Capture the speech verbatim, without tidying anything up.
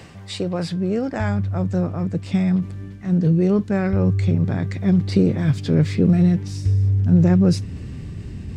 She was wheeled out of the, of the camp, and the wheelbarrow came back empty after a few minutes, and that was